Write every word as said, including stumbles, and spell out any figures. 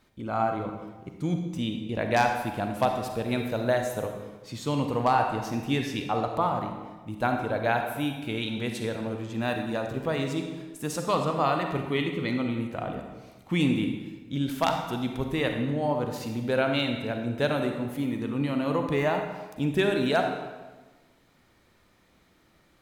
Ilario e tutti i ragazzi che hanno fatto esperienze all'estero si sono trovati a sentirsi alla pari di tanti ragazzi che invece erano originari di altri paesi. Stessa cosa vale per quelli che vengono in Italia. Quindi il fatto di poter muoversi liberamente all'interno dei confini dell'Unione Europea, in teoria,